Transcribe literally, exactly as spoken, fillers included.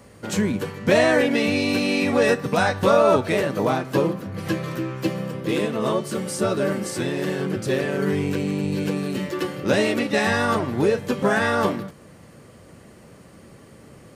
Tree, bury me with the black folk and the white folk in a lonesome southern cemetery. Lay me down with the brown